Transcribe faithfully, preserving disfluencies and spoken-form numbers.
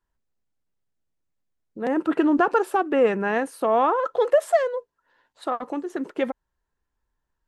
né? Porque não dá para saber, né? Só acontecendo, só acontecendo, porque vai.